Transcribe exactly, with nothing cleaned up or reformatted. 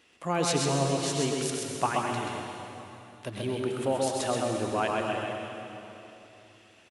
Prize him while he sleeps, bind him, then he will be forced to tell you the right way.